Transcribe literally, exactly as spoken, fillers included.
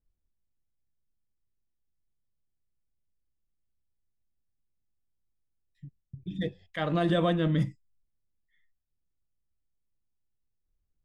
Dice, carnal, ya báñame.